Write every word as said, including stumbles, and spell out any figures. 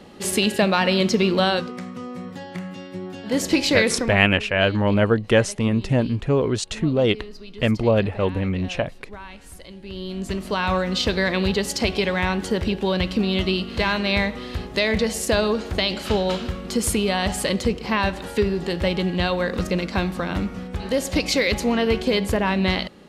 see somebody and to be loved. This picture that is from Spanish admiral never guessed the intent until it was too late, and blood held him in check. Rice and beans and flour and sugar, and we just take it around to people in a community down there. They're just so thankful to see us and to have food that they didn't know where it was going to come from. This picture, it's one of the kids that I met